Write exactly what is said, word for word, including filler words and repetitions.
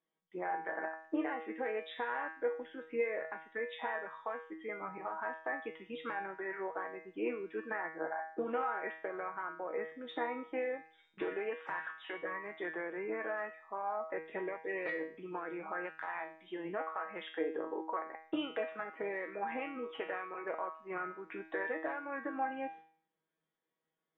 بیان دارن. این اسیدهای چرب به خصوص اسیدهای چرب خاصی توی ماهی‌ها هستن که تو هیچ منابع روغن دیگه وجود ندارن. اونا اصطلاحاً باعث میشن که جلوی سخت شدن جداره رگ‌ها، ابتلا به بیماری‌های قلبی و اینا کاهش پیدا بکنه. این قسمت مهمی که در مورد آب زیان وجود داره در مورد ماهی